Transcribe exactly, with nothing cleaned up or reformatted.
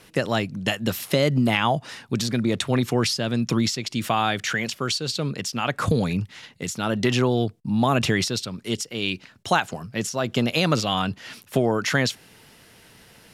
that like that the FedNow, which is going to be a twenty-four seven, three sixty-five transfer system, it's not a coin. It's not a digital monetary system. It's a platform. It's like an Amazon for transfer.